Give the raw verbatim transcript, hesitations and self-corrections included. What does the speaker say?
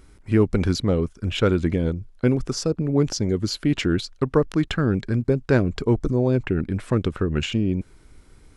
He opened his mouth and shut it again, and with a sudden wincing of his features, abruptly turned and bent down to open the lantern in front of her machine.